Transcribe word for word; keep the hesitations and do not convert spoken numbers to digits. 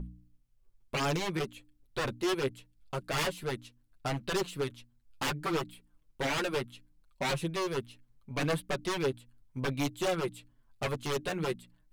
ਪਾਣੀ ਵਿੱਚ, ਧਰਤੀ ਵਿੱਚ, ਆਕਾਸ਼ ਵਿੱਚ, ਅੰਤਰਿਕਸ਼ ਵਿੱਚ, ਅੱਗ ਵਿੱਚ, ਪੌਣ ਵਿੱਚ, ਔਸ਼ਧੀ ਵਿੱਚ, ਬਨਸਪਤੀ ਵਿੱਚ, ਬਗੀਚਿਆਂ ਵਿੱਚ, ਅਵਚੇਤਨ ਵਿੱਚ,